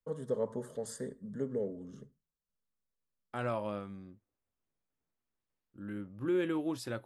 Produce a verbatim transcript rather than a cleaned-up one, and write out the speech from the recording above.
Du drapeau français bleu, blanc, rouge. Alors, euh, le bleu et le rouge, c'est la